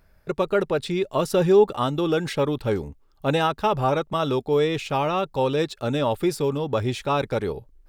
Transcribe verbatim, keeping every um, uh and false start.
ધરપકડ પછી અસહયોગ આંદોલન શરૂ થયું અને આખા ભારતમાં લોકોએ શાળા, કોલેજ અને ઓફિસોનો બહિષ્કાર કર્યો.